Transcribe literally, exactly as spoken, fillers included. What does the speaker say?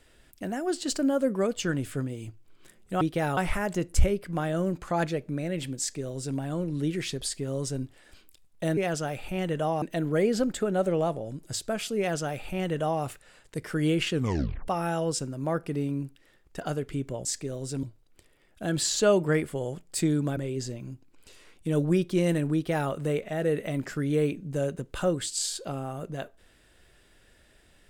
And that was just another growth journey for me. You know, week out, I had to take my own project management skills and my own leadership skills and and as I handed off and raise them to another level, especially as I handed off the creation of files and the marketing to other people's skills. And I'm so grateful to my amazing, you know, week in and week out, they edit and create the, the posts uh, that